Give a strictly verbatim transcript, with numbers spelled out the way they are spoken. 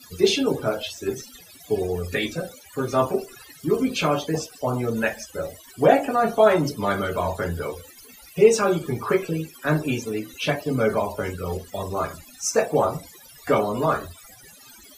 additional purchases for data, for example, you'll be charged this on your next bill. Where can I find my mobile phone bill? Here's how you can quickly and easily check your mobile phone bill online. Step one, go online.